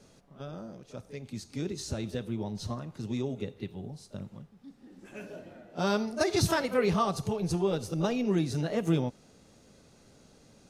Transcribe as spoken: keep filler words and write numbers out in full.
uh, which I think is good. It saves everyone time, because we all get divorced, don't we? Um, they just found it very hard to put into words the main reason that everyone